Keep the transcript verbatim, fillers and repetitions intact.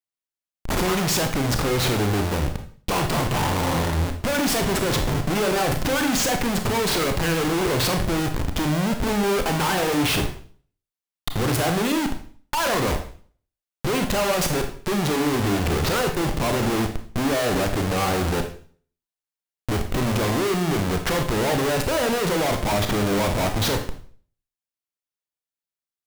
thirty seconds closer to midnight. Dun, dun, dun. thirty seconds closer. We are now thirty seconds closer, apparently, or something, to nuclear annihilation. What does that mean? I don't know. They tell us that things are really dangerous. And I think probably we all recognize that with Kim Jong-un and with Trump and all the rest, yeah, there's a lot of posturing and a lot of talking. So